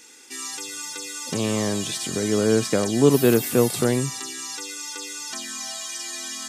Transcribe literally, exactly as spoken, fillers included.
And just a regular, it's got a little bit of filtering.